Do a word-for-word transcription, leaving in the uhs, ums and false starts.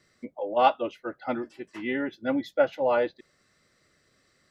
a lot those first one hundred fifty years, and then we specialized